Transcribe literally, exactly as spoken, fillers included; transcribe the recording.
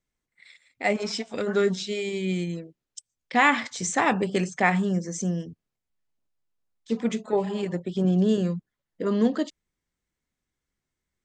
A gente andou de kart, sabe? Aqueles carrinhos assim, tipo de corrida, pequenininho. Eu nunca